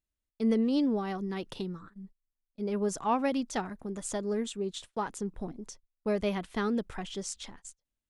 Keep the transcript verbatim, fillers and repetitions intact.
In the meanwhile, night came on, and it was already dark when the settlers reached Flotsam Point, where they had found the precious chest.